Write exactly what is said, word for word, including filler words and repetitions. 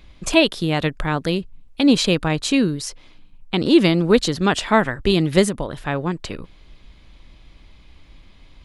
Take," he added proudly, "any shape I choose, and even, which is much harder, be invisible if I want to."